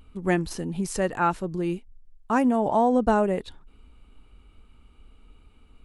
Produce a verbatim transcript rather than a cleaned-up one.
Remsen, he said affably. I know all about it.